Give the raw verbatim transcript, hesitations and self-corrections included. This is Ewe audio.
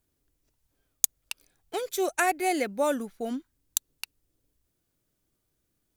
Ŋutsu aɖe le bɔlu ƒom.